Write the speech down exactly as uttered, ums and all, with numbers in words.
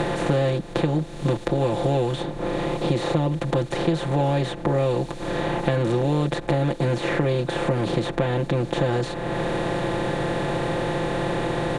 they killed the poor horse. He sobbed, but his voice broke, and the words came in shrieks from his panting chest.